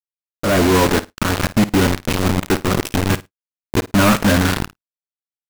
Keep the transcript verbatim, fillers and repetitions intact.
but I will. I think you understand what I'm saying. If not, then